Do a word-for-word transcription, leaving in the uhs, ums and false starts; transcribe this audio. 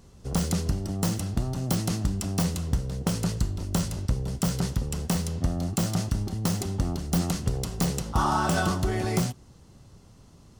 I don't really